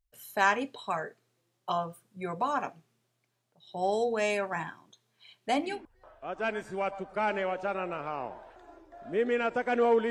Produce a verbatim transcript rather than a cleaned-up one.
fatty part of your bottom the whole way around. Then you Wachani siwatukane, wachana na hao. Mimi nataka niwaulize